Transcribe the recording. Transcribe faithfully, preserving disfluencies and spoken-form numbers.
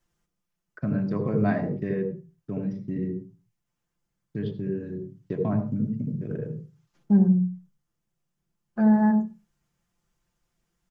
可能就会买一些东西，就是解放心情之类的。嗯嗯，